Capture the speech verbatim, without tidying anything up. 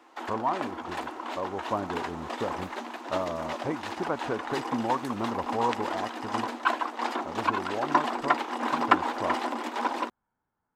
Her line was good. Uh, we'll find it in a second. Uh, hey, did you see about uh, Tracy Morgan? Remember the horrible accident? Uh, was it a Walmart truck? It was a truck.